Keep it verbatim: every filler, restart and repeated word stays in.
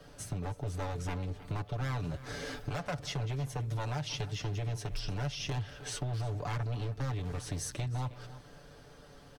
W tym roku zdał egzamin maturalny. W latach tysiąc dziewięćset dwunastym do tysiąc dziewięćset trzynastego służył w armii Imperium Rosyjskiego.